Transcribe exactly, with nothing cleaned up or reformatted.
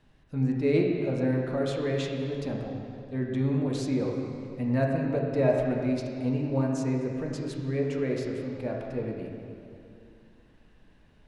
From the date of their incarceration in the temple, their doom was sealed, and nothing but death released anyone save the Princess Maria Theresa from captivity.